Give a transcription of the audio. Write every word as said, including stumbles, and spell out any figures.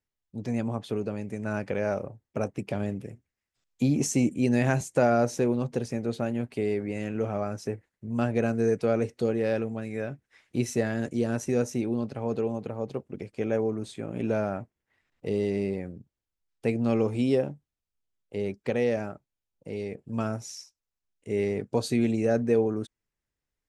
No teníamos absolutamente nada creado, prácticamente. Y sí, y no es hasta hace unos trescientos años que vienen los avances más grandes de toda la historia de la humanidad y, se han, y han sido así uno tras otro, uno tras otro, porque es que la evolución y la eh, tecnología eh, crea eh, más eh, posibilidad de evolución.